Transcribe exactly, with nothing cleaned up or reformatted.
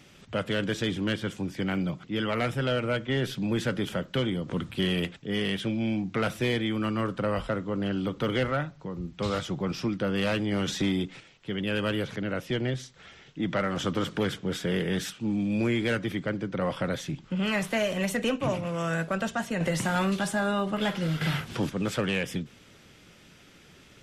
prácticamente seis meses funcionando. Y el balance, la verdad, que es muy satisfactorio, porque eh, es un placer y un honor trabajar con el doctor Guerra, con toda su consulta de años y que venía de varias generaciones. Y para nosotros pues pues eh, es muy gratificante trabajar así. Este, en este tiempo, ¿cuántos pacientes han pasado por la clínica? Pues, pues no sabría decir.